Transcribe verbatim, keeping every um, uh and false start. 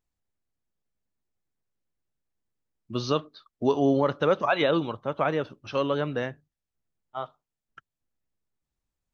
بالظبط، و- ومرتباته عاليه قوي، مرتباته عاليه ما شاء الله، جامده يعني. اه.